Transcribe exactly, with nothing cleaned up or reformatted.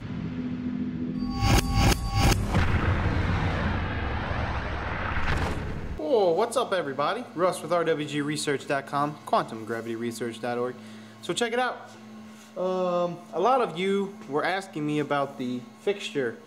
Oh, what's up everybody? Russ with R W G Research dot com, Quantum Gravity Research dot org. So check it out. Um, a lot of you were asking me about the fixture